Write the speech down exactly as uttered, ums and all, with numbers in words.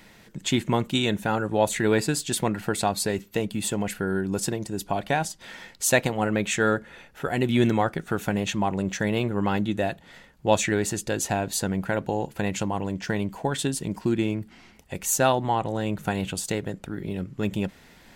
Chief Monkey and founder of Wall Street Oasis. Just wanted to first off say thank you so much for listening to this podcast. Second, wanted to make sure for any of you in the market for financial modeling training, remind you that Wall Street Oasis does have some incredible financial modeling training courses, including Excel modeling, financial statement through, you know, linking up